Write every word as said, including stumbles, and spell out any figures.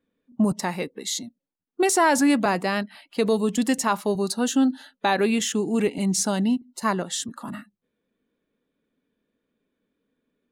متحد بشیم. مثل اعضای بدن که با وجود تفاوت‌هاشون برای شعور انسانی تلاش میکنن.